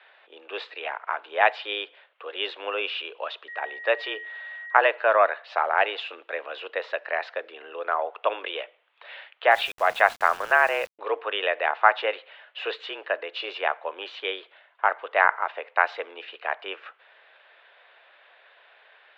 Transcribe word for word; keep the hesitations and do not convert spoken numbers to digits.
industria aviației, turismului și ospitalității, ale căror salarii sunt prevăzute să crească din luna octombrie. Chiar și cu această amânare, grupurile de afaceri susțin că decizia Comisiei ar putea afecta semnificativ